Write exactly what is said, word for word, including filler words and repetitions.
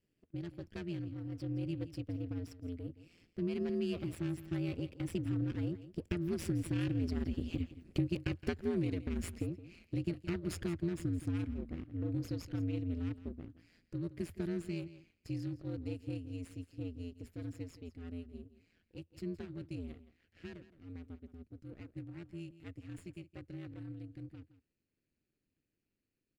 मेरा खुद का भी अनुभव है, जब मेरी बच्ची पहली बार स्कूल गई तो मेरे मन में ये एहसास था या एक ऐसी भावना आई कि अब वो संसार में जा रही है, क्योंकि अब तक वो मेरे पास थी लेकिन अब उसका अपना संसार होगा, लोगों से उसका मेल मिलाप होगा, तो वो किस तरह से चीज़ों को देखेगी, सीखेगी, किस तरह से स्वीकारेगी, एक चिंता होती है हर माता पिता को। तो ऐसे बहुत ही ऐतिहासिक एक पत्र है अब्राहम लिंकन का